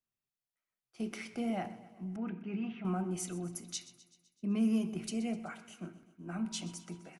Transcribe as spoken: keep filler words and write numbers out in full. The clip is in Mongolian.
Тэгэхдээ бүр гэрийнхэн манд эсрэг үүсэж эмээгээ дэвчээрээ бартална нам чимддэг байв.